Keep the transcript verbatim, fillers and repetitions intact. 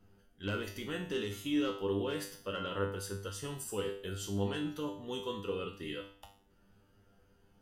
La vestimenta elegida por West para la representación fue, en su momento, muy controvertida.